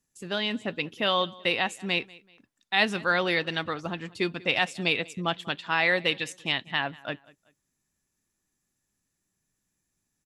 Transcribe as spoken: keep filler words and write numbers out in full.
civilians have been killed. They estimate, as of earlier, the number was one hundred two, but they estimate it's much, much higher. They just can't have a